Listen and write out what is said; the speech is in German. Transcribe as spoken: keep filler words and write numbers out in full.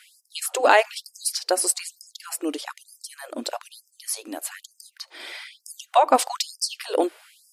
Hast du eigentlich gewusst, dass es diesen Podcast nur durch Abonnentinnen und Abonnenten der Siegener Zeitung gibt? Wenn du Bock auf gute Artikel und